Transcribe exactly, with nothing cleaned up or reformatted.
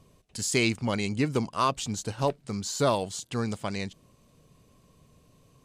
to save money and give them options to help themselves during the financial